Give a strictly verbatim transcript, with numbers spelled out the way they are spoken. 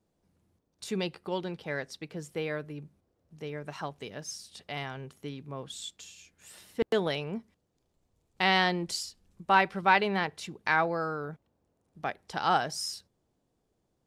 to make golden carrots because they are the they are the healthiest and the most filling. And by providing that to our, by, to us,